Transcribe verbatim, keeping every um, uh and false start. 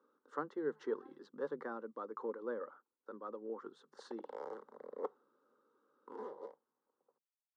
The frontier of Chile is better guarded by the Cordillera than by the waters of the sea.